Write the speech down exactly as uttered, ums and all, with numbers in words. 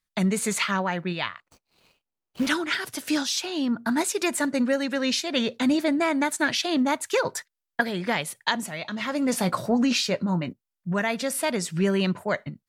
and this is how I react. You don't have to feel shame unless you did something really, really shitty. And even then, that's not shame, that's guilt. Okay, you guys, I'm sorry. I'm having this like holy shit moment. What I just said is really important.